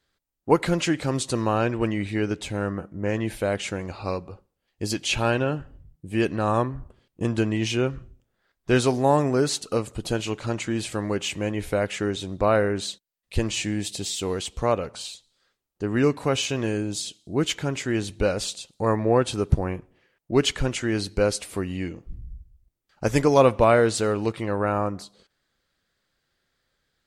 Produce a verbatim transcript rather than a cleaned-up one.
What country comes to mind when you hear the term manufacturing hub? Is it China, Vietnam, Indonesia? There's a long list of potential countries from which manufacturers and buyers can choose to source products. The real question is, which country is best, or more to the point, which country is best for you? I think a lot of buyers are looking around